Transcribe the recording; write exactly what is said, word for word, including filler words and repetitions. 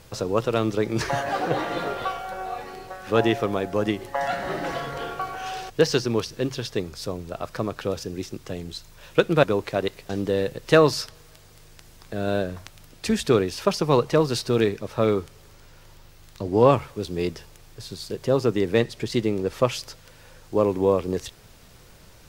Glass of water I'm drinking. Body for my body. This is the most interesting song that I've come across in recent times. Written by Bill Caddick, and uh, it tells uh, two stories. First of all, it tells the story of how a war was made. This is, it tells of the events preceding the First World War in the